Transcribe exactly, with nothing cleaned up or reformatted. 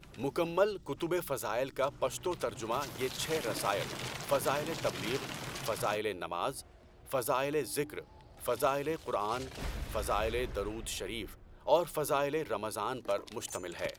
मुकम्मल कुतुब फ़ज़ाइल का पश्तो तर्जुमा ये छह रसायल फ़ज़ाइल तबलीग़, फ़ज़ाइल नमाज, फ़ज़ाइल ज़िक्र, फ़ज़ाइल क़ुरआन, फ़ज़ाइल दरूद शरीफ और फ़ज़ाइल रमज़ान पर मुश्तमिल है।